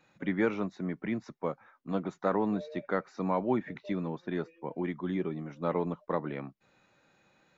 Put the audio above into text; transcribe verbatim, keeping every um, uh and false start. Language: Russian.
приверженцами принципа многосторонности как самого эффективного средства урегулирования международных проблем.